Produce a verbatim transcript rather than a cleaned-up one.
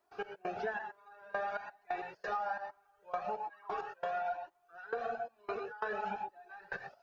جاءك يسعى وهم عسى فأنت عنه